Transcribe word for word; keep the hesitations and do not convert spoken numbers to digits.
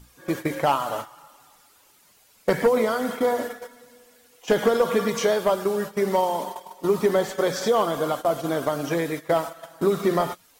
santificare. E poi anche c'è quello che diceva l'ultimo, l'ultima espressione della pagina evangelica, l'ultima